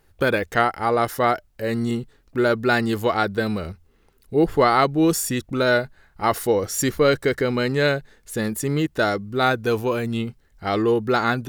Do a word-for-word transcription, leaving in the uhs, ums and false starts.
kpe ɖeka alafa enyi kple blaenyi-vɔ-ade me. Woƒoa abo si kple afɔ si ƒe kekeme nye sentimita blaade-vɔ-enyi alo blaade